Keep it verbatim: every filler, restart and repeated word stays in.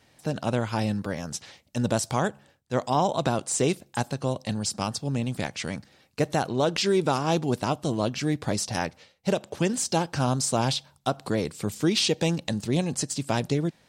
than other high-end brands. And the best part? They're all about safe, ethical, and responsible manufacturing. Get that luxury vibe without the luxury price tag. Hit up quince.com slash upgrade for free shipping and three sixty-five day return.